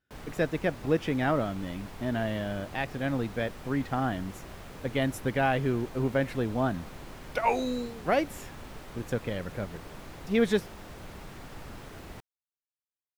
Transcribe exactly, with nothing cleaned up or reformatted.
Except it kept glitching out on me, and I uh, accidentally bet three times against the guy who, who eventually won. Oh! Right? But it's okay, I recovered. He was just